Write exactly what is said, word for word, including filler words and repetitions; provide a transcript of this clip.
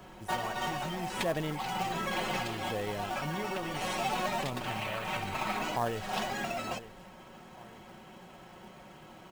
He's got his new seven inch. He's a, uh, a new release from an American artist.